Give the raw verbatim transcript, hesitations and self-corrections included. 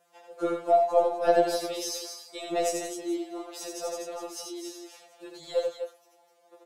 Que encore Madame Smith, il m'est dit, en mille sept cent soixante-six, de dire